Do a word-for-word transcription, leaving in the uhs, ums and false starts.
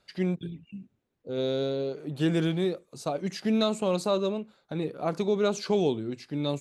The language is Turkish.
üç gün e, gelirini sa- üç günden sonrası adamın hani artık o biraz şov oluyor. Üç günden